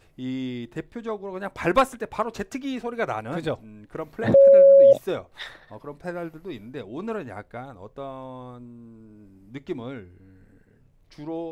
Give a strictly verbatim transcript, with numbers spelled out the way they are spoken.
이 대표적으로 그냥 밟았을 때 바로 제트기 소리가 나는 음, 그런 플랫 페달들도 있어요. 어, 그런 페달들도 있는데 오늘은 약간 어떤 느낌을 주로